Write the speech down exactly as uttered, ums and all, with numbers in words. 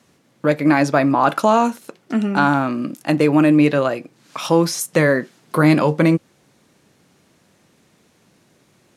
recognized by ModCloth, mm-hmm. um, and they wanted me to like host their grand opening.